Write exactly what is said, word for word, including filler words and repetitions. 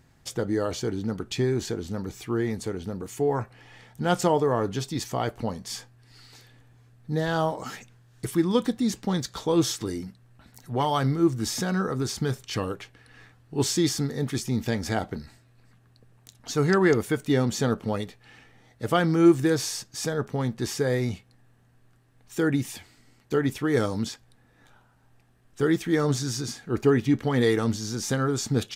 S W R, so does number two, so does number three, and so does number four. And that's all there are, just these five points. Now, if we look at these points closely, while I move the center of the Smith chart, we'll see some interesting things happen. So here we have a fifty ohm center point. If I move this center point to, say, thirty, thirty-three ohms, thirty-three ohms is, or thirty-two point eight ohms is the center of the Smith